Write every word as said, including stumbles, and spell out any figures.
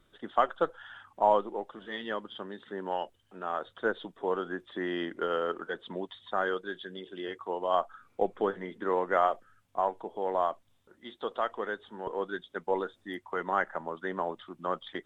faktor, a od okruženja obično mislimo na stres u porodici, recimo utjecaj određenih lijekova, opojnih droga, alkohola, isto tako recimo određene bolesti koje majka možda ima u trudnoći,